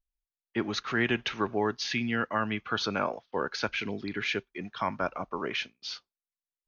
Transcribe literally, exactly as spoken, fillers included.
It was created to reward senior Army personnel for exceptional leadership in combat operations.